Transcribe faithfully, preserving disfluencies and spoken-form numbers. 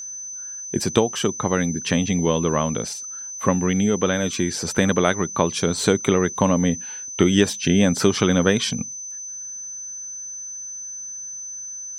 It's a talk show covering the changing world around us, from renewable energy, sustainable agriculture, circular economy, to E S G and social innovation.